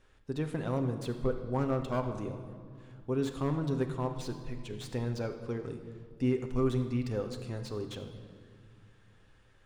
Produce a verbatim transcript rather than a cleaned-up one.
The different elements are put one on top of the other. What is common to the composite picture stands out clearly. The opposing details cancel each other.